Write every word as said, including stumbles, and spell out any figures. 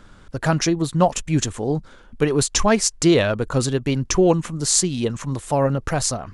The country was not beautiful, but it was twice dear because it had been torn from the sea and from the foreign oppressor.